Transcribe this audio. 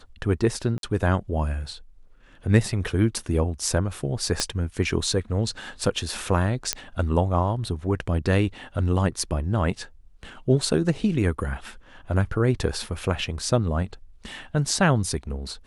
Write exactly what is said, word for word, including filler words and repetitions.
to a distance without wires, and this includes the old semaphore system of visual signals such as flags and long arms of wood by day and lights by night, also the heliograph, an apparatus for flashing sunlight, and sound signals